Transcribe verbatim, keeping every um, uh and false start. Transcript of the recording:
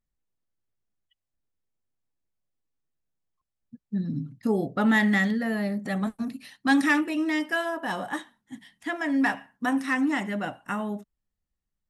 อืมถูกประมาณนั้นเลยแต่บางทีบางครั้งปิ๊งนะก็แบบว่าอ่ะถ้ามันแบบบางครั้งอยากจะแบบเอา